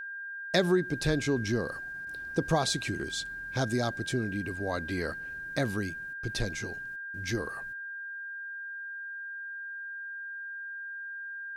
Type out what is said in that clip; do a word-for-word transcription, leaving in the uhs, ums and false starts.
every potential juror. The prosecutors have the opportunity to voir dire every potential juror.